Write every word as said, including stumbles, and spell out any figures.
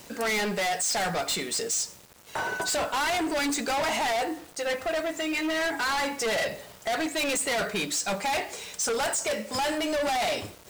brand that Starbucks uses. So I am going to go ahead. Did I put everything in there? I did. Everything is there, peeps, okay? So let's get blending away.